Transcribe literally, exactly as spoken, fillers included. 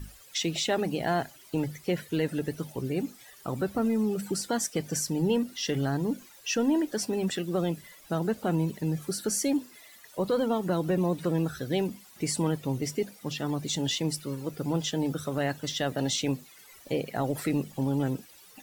כשאישה מגיעה עם התקף לב לבית החולים, הרבה פעמים הוא מפוספס כי התסמינים שלנו שונים מתסמינים של גברים, והרבה פעמים הם מפוספסים. אותו דבר בהרבה מאוד דברים אחרים, תסמונת טרומביסטית, כמו שאמרתי שנשים מסתובבות המון שנים בחוויה קשה, ואנשים, הרופאים אומרים להם,